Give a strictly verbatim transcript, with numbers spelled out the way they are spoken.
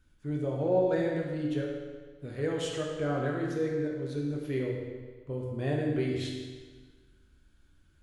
Through the whole land of Egypt, the hail struck down everything that was in the field, both man and beast.